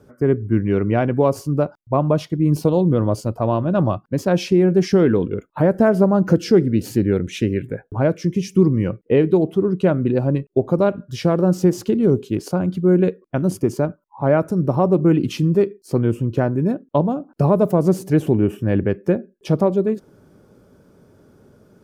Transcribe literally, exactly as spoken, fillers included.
karaktere bürünüyorum. Yani bu aslında bambaşka bir insan olmuyorum aslında tamamen ama mesela şehirde şöyle oluyor. Hayat her zaman kaçıyor gibi hissediyorum şehirde. Hayat çünkü hiç durmuyor. Evde otururken bile hani o kadar dışarıdan ses geliyor ki sanki böyle ya nasıl desem hayatın daha da böyle içinde sanıyorsun kendini ama daha da fazla stres oluyorsun elbette. Çatalca'dayız.